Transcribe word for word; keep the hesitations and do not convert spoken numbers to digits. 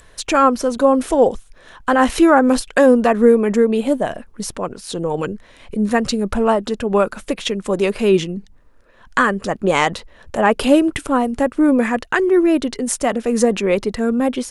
Charms has gone forth, and I fear I must own that rumour drew me hither, responded Sir Norman, inventing a polite little work of fiction for the occasion. And let me add that I came to find that rumour had underrated instead of exaggerated Her Majesty's